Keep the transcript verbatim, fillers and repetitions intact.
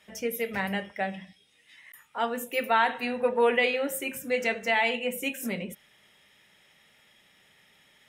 अच्छे से मेहनत कर। अब उसके बाद पीयू को बोल रही हूँ सिक्स में जब जाएगी, सिक्स में नहीं